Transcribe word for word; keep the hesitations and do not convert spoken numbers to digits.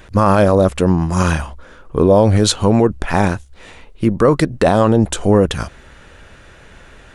Mile after mile, along his homeward path, he broke it down and tore it up.